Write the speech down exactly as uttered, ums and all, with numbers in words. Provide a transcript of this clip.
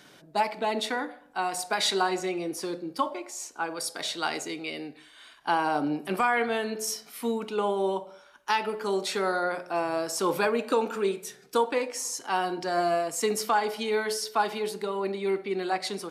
Backbencher, uh, specializing in certain topics. I was specializing in um, environment, food law, agriculture, uh, so very concrete topics. And uh, since five years, five years ago in the European elections,